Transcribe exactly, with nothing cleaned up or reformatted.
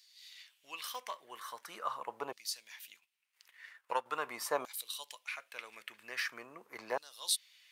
والخطأ والخطيئة ربنا بيسامح فيهم، ربنا بيسامح في الخطأ حتى لو ما تبناش منه، اللي أنا غصب